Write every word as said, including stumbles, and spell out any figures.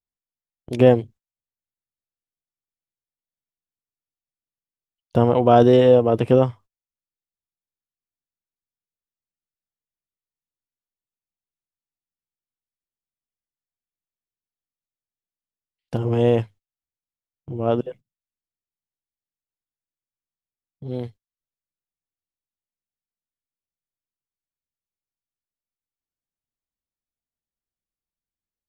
جامد. تمام، وبعدين بعد كده؟ تمام. وبعدين؟ مم.